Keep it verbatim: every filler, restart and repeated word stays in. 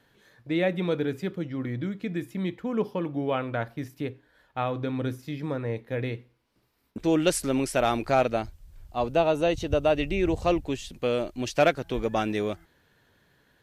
د یادې مدرسې په جوړېدو کې د سیمې ټولو خلکو ونډه اخیستې او د مرستې ژمنه یې کړې. ټول لس له موږ سره همکار ده او دغه ځای چې د دا د ډېرو خلکو په مشترکه توګه باندې وه.